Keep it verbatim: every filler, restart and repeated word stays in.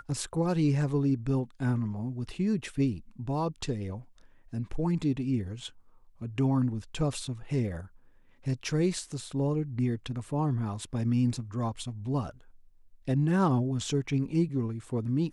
A squatty, heavily built animal with huge feet, bobbed tail, and pointed ears, adorned with tufts of hair, had traced the slaughtered deer to the farmhouse by means of drops of blood, and now was searching eagerly for the meat